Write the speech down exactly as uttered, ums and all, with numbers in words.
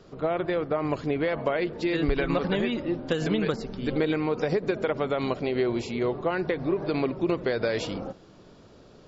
کار دی او د مخنیوي بای چې ملل متحد تضمین بس کی د ملل متحد طرفه د مخنیوي وشي او کانټیکټ ګروپ د ملکونو پیدا شي